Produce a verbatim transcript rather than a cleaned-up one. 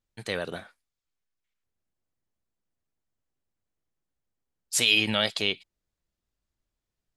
De verdad. Sí, no es que